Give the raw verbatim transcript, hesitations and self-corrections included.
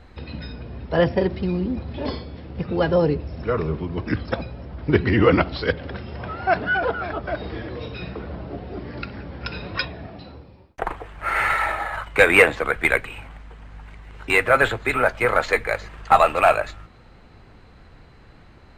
Para ser figuritas de jugadores. Claro, de futbolistas. ¿De qué iban a hacer? Qué bien se respira aquí. Y detrás de esos pinos las tierras secas, abandonadas.